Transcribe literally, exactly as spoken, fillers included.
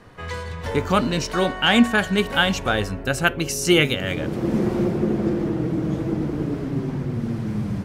Wir konnten den Strom einfach nicht einspeisen. Das hat mich sehr geärgert.